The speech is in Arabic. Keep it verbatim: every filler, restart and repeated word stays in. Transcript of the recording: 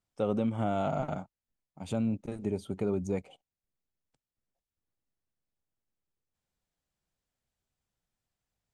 تستخدمها عشان تدرس وكده وتذاكر.